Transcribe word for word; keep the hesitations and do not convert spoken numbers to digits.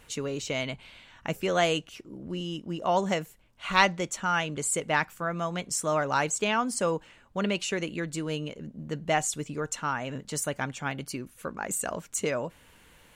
situation. I feel like we we all have had the time to sit back for a moment and slow our lives down. So want to make sure that you're doing the best with your time, just like I'm trying to do for myself too.